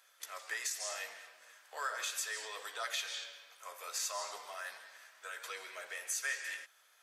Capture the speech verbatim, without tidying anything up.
a bass line, or I should say, well, a reduction of a song of mine that I play with my band Sveti.